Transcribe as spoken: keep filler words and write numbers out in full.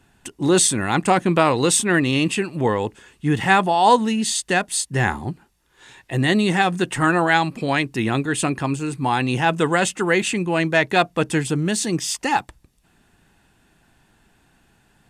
listener, I'm talking about a listener in the ancient world, you'd have all these steps down, and then you have the turnaround point, the younger son comes to his mind, you have the restoration going back up, but there's a missing step.